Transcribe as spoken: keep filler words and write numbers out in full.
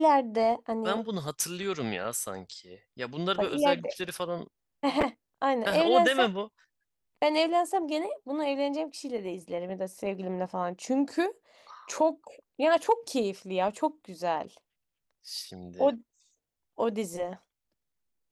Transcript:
ileride hani Ben bunu hatırlıyorum ya sanki. Ya bunlar bak böyle özel ileride güçleri falan. aynen Heh, o evlensem deme bu. ben evlensem gene bunu evleneceğim kişiyle de izlerim ya da sevgilimle falan. Çünkü çok ya çok keyifli ya çok güzel. O Şimdi o dizi.